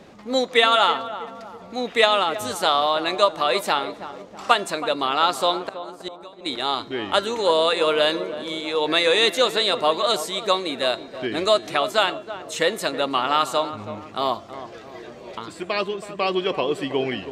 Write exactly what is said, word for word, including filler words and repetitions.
目标啦，目标啦，至少能够跑一场半程的马拉松，二十一公里啊。对。啊，如果有人以我们有一位救生有跑过二十一公里的，能够挑战全程的马拉松，哦。十八周，十八周就要跑二十一公里。